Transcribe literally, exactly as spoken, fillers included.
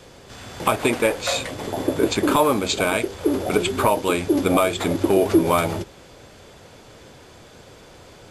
I think that's, that's a common mistake, but it's probably the most important one.